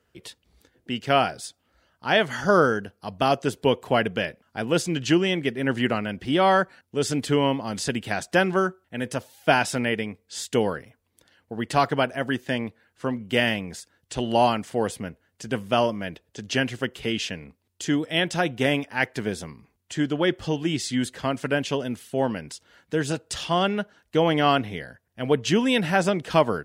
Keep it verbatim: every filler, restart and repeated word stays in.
because I have heard about this book quite a bit. I listened to Julian get interviewed on N P R, listened to him on CityCast Denver, and it's a fascinating story where we talk about everything from gangs to law enforcement to development to gentrification to anti-gang activism to the way police use confidential informants. There's a ton going on here. And what Julian has uncovered